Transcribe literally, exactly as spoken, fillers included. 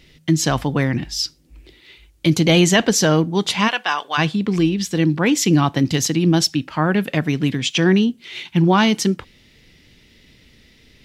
and self-awareness. In today's episode, we'll chat about why he believes that embracing authenticity must be part of every leader's journey and why it's important